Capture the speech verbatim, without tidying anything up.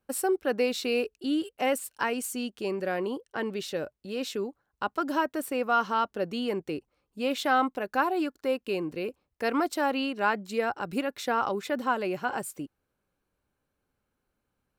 असम् प्रदेशे ई.एस्.ऐ.सी.केन्द्राणि अन्विष येषु अपघातसेवाः प्रदीयन्ते, येषां प्रकारयुक्ते केन्द्रे कर्मचारी राज्य अभिरक्षा औषधालयः अस्ति।